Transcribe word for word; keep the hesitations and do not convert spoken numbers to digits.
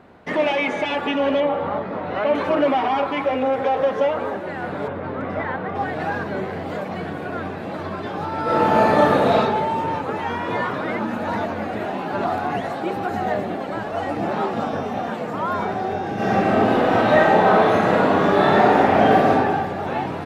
यसलाई साथ दिनुहुन सम्पूर्णमा हार्दिक अनुरोध गर्दछ।